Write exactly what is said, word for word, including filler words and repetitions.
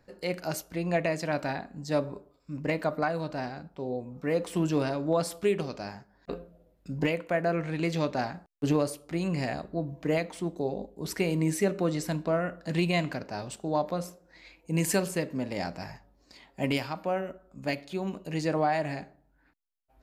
एक spring attach रहता है, जब ब्रेक अप्लाई होता है तो ब्रेक शू जो है वो स्प्रिट होता है, ब्रेक पेडल रिलीज होता है, जो स्प्रिंग है वो ब्रेक शू को उसके इनिशियल पोजीशन पर रिगेन करता है, उसको वापस इनिशियल शेप में ले आता है। एंड यहाँ पर वैक्यूम रिजर्वायर है,